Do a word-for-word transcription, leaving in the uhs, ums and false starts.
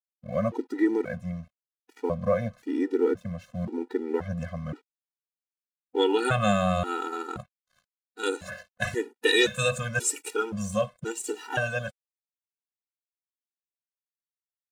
وانا كنت جيمر قديم، فبرأيك في ايه دلوقتي مشهور ممكن الواحد يحمله؟ والله انا تقريبا تقدر تقول نفس الكلام بالظبط، نفس الحالة اللي انا